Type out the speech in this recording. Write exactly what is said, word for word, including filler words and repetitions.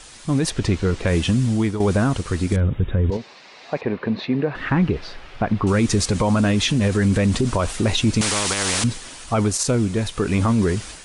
On this particular occasion, with or without a pretty girl at the table, I could have consumed a haggis, that greatest abomination ever invented by flesh-eating barbarians. I was so desperately hungry.